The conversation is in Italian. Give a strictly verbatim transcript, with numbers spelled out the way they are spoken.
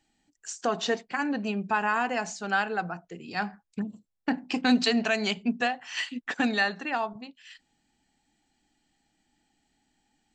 Sto cercando di imparare a suonare la batteria, che non c'entra niente con gli altri hobby.